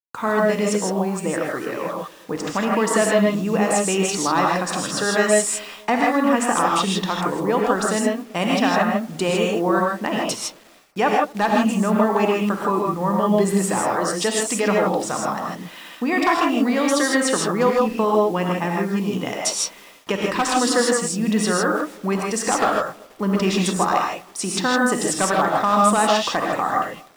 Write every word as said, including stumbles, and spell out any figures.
card that is always there for you. With twenty-four seven U S-based live customer service, everyone has the option to talk to a real person anytime, day or night. Yep, that means no more waiting for, quote, normal business hours just to get a hold of someone. We are talking real service from real people whenever you need it. Get the customer service you deserve with Discover. Limitations apply. See terms at discover dot com slash credit card.